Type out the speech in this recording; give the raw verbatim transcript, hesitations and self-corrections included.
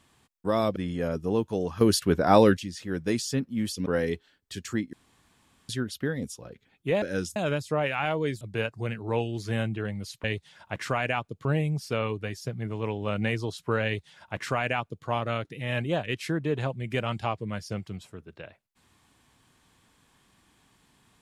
Rob, the uh, the local host with allergies here, they sent you some spray to treat your, what's your experience like? Yeah, As, yeah, that's right. I always a bit when it rolls in during the spray. I tried out the Pring, so they sent me the little uh, nasal spray. I tried out the product, and yeah, it sure did help me get on top of my symptoms for the day.